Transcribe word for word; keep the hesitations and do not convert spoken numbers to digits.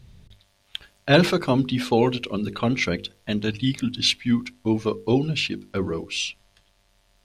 Alphacom defaulted on the contract and a legal dispute over ownership arose.